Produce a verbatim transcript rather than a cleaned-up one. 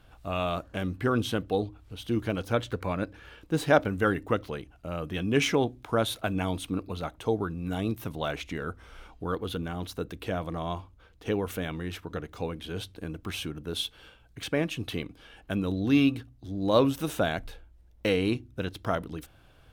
Uh, and pure and simple, Stu kind of touched upon it, this happened very quickly. Uh, the initial press announcement was October ninth of last year, where it was announced that the Kavanaugh-Taylor families were going to coexist in the pursuit of this expansion team. And the league loves the fact, A, that it's privately